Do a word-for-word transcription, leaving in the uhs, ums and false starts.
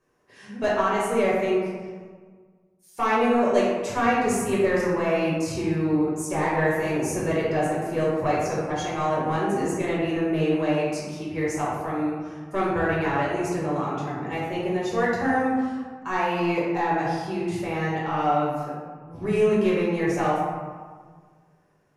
But honestly, I think finding a like, trying to see if there's a way to stagger things so that it doesn't feel quite so crushing all at once is gonna be the main way to keep yourself from from burning out, at least in the long term. And I think in the short term, I am a huge fan of really giving yourself